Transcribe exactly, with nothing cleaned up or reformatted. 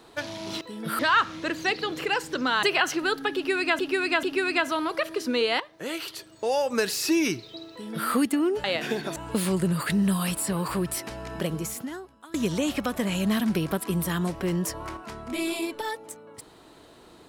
Ja, perfect om het gras te maken. Zeg, als je wilt, pak ik uw, gas, ik uw, gas, ik uw gazon ook even mee, hè? Echt? Oh, merci. Goed doen? Ah, ja. Voelde nog nooit zo goed. Breng dus snel al je lege batterijen naar een Bebat inzamelpunt. Bebat.